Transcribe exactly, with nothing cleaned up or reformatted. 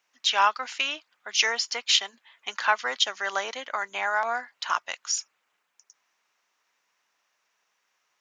geography or jurisdiction, and coverage of related or narrower topics.